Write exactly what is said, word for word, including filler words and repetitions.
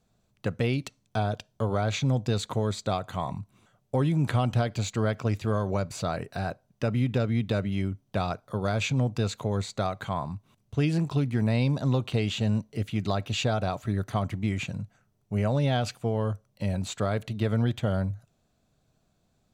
debate at irrational discourse dot com. Or you can contact us directly through our website at w w w dot irrational discourse dot com. Please include your name and location if you'd like a shout out for your contribution. We only ask for and strive to give in return